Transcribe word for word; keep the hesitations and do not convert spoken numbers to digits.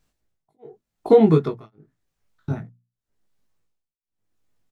こ昆布とか、はい。